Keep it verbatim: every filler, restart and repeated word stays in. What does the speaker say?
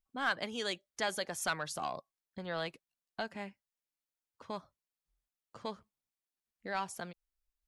Mom. And he like does like a somersault. And you're like, okay, cool, cool. You're awesome.